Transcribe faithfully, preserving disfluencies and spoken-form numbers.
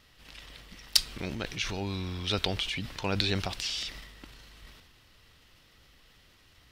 Bon, bah, je vous attends tout de suite pour la deuxième partie.